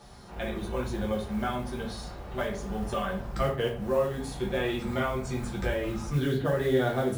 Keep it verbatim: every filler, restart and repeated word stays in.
and it was honestly the most mountainous place of all time. Okay. Roads for days, mountains for days. He was currently uh, having